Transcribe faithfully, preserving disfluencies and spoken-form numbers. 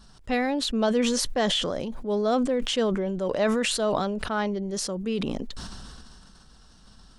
Parents, mothers especially, will love their children though ever so unkind and disobedient.